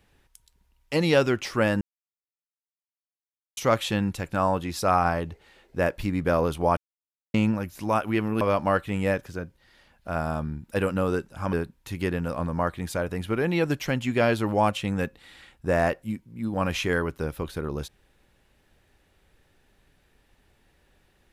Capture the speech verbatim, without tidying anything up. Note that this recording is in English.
any other trend, construction technology side that P B Bell is watching? Like a lot, we haven't really talked about marketing yet because I, um, I don't know that how to, to get into on the marketing side of things. But any other trends you guys are watching that that you you want to share with the folks that are listening?